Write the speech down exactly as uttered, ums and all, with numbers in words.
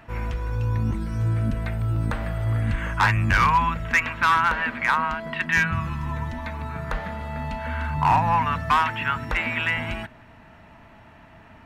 I know things I've got to do, all about your feelings.